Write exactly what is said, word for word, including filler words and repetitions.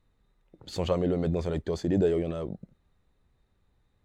sans jamais le mettre dans un lecteur C D. D'ailleurs, il y en a